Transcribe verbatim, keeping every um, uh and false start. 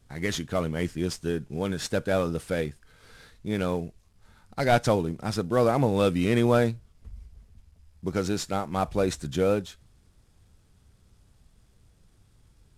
I guess you'd call him atheist, the one that stepped out of the faith, you know, like I told him, I said, brother, I'm going to love you anyway because it's not my place to judge.